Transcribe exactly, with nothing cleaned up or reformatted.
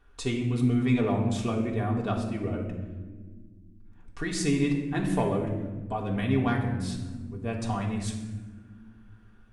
Team was moving along slowly down the dusty road, preceded and followed by the many wagons with their tiny